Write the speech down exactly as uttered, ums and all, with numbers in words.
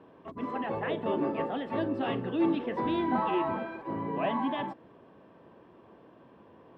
Ich bin von der Zeitung. Hier soll es irgend so ein grünliches Wesen geben. Wollen Sie das?